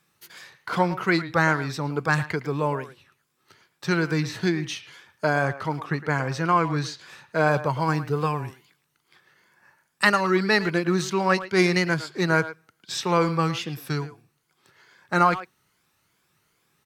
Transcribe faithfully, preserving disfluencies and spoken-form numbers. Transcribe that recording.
concrete barriers on the back of the lorry. Two of these huge uh, concrete barriers. And I was uh, behind the lorry. And I remembered it was like being in a, in a slow motion film. And I